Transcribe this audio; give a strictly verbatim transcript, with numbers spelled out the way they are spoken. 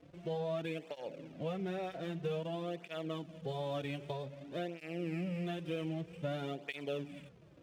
الطارق وما أدراك ما الطارق النجم الثاقب